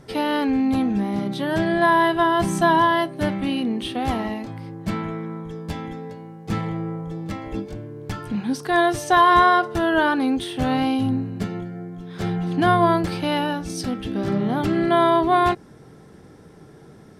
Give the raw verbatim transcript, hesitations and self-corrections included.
Can you imagine a life outside the beaten track? And who's gonna stop a running train if no one cares to dwell on no one?